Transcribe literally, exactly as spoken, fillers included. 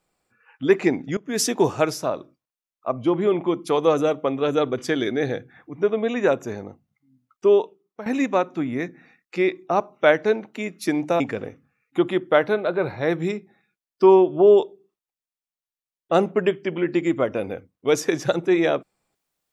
लेकिन यूपीएससी को हर साल अब जो भी उनको चौदह हजार पंद्रह हजार बच्चे लेने हैं उतने तो मिल ही जाते हैं ना। तो पहली बात तो ये कि आप पैटर्न की चिंता नहीं करें, क्योंकि पैटर्न अगर है भी तो वो अनप्रेडिक्टेबिलिटी की पैटर्न है। वैसे जानते ही आप